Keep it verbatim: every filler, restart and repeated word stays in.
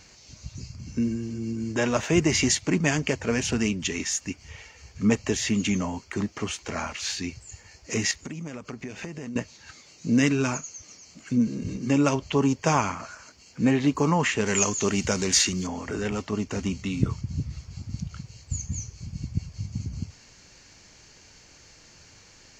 della fede si esprime anche attraverso dei gesti, il mettersi in ginocchio, il prostrarsi, e esprime la propria fede nella, nell'autorità, nel riconoscere l'autorità del Signore, dell'autorità di Dio.